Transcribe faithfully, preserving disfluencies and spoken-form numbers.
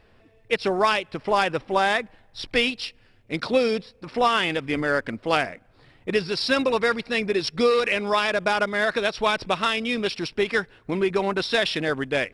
It's a right to fly the flag. Speech includes the flying of the American flag. It is the symbol of everything that is good and right about America. That's why it's behind you, Mister Speaker, when we go into session every day.